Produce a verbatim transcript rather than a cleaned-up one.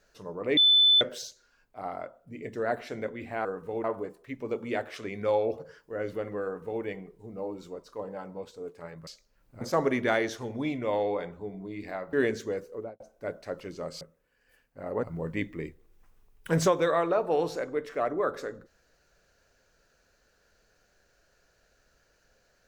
personal relationships, uh, the interaction that we have or vote with people that we actually know, whereas when we're voting, who knows what's going on most of the time. But when somebody dies whom we know and whom we have experience with, oh, that, that touches us uh, more deeply. And so there are levels at which God works.